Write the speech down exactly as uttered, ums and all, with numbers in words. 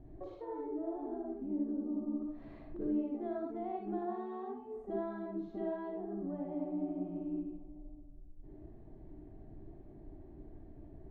Please don't take my sunshine away.